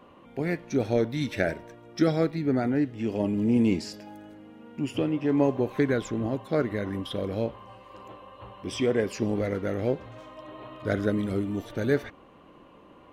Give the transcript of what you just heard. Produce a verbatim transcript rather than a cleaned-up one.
باید جهادی کرد. جهادی به معنای بیقانونی نیست. دوستانی که ما با خیلی از شماها کار کردیم سالها، بسیاری از شما برادرها در زمینه‌های مختلف